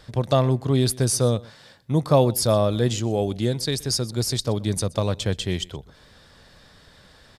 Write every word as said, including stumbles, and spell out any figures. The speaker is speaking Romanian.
Important lucru este să nu cauți să alegi o audiență, este să-ți găsești audiența ta la ceea ce ești tu.